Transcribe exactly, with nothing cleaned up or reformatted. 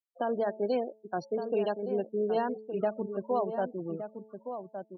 taldeak ere Gasteizko irakasle kidean irakurtzeko hautatu du.